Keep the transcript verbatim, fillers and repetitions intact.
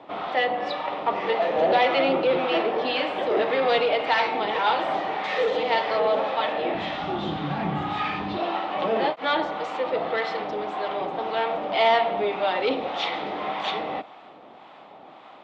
Said the guy didn't give me the keys, so everybody attacked my house. We had a lot of fun here. That's not a specific person to miss the most. I'm gonna miss everybody.